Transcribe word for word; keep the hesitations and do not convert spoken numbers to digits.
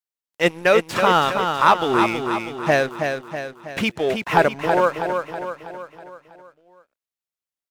In no, in time, no time, I believe, I believe have, have, have, have people, people had a more, more, more, more, more